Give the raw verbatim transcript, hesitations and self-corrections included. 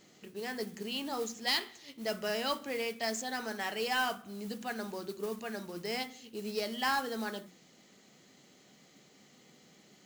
அந்த green houseல இந்த biopredators நம்ம நிறைய இது பண்ணும்போது grow பண்ணும்போது இது எல்லா விதமான